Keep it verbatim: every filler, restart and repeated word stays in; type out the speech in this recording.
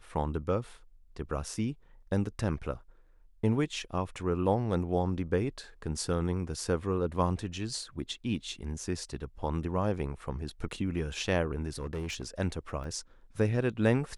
Front-de-Bœuf, de Bracy, and the Templar, in which, after a long and warm debate concerning the several advantages which each insisted upon deriving from his peculiar share in this audacious enterprise, they had at length